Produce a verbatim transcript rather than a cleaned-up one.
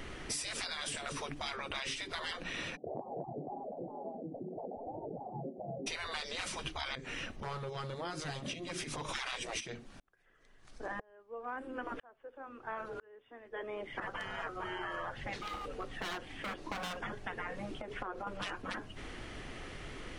سی فدراسیون فوتبال رو داشتید و من تیم ملی فوتبال با عنوان ما از رنکینگ فیفا خارج میشه. واقعا متاسفم از شنیدن این خبر و خیلی متاسف کنم از این که سازمان